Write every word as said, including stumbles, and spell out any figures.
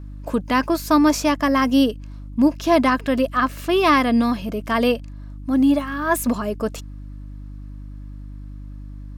खुट्टाको समस्याका लागि मुख्य डाक्टरले आफै आएर नहेरेकाले म निराश भएको थिएँ।